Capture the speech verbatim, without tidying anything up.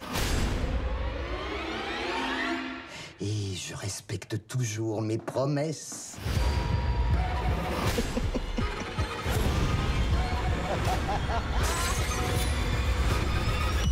Et je respecte toujours mes promesses.